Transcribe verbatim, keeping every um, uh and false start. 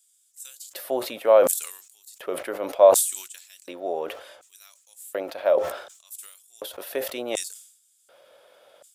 thirty to forty drivers are reported to have driven past Georgia Headley Ward without offering to help after a horse for fifteen years